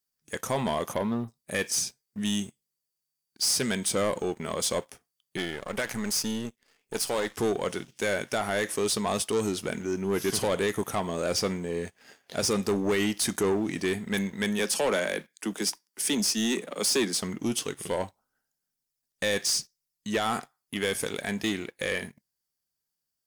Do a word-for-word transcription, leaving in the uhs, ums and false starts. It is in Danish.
jeg kommer og er kommet, at vi simpelthen tør at åbne os op. Øh, og der kan man sige, jeg tror ikke på, og det, der, der har jeg ikke fået så meget storhedsvanvid nu, at jeg tror, at ekokammeret er sådan, øh, er sådan the way to go i det. Men, men jeg tror da, at du kan fint sige og se det som et udtryk for, at jeg i hvert fald er en del af